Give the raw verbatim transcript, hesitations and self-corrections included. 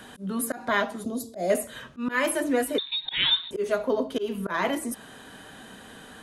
dos sapatos nos pés, mas as minhas redes eu já coloquei várias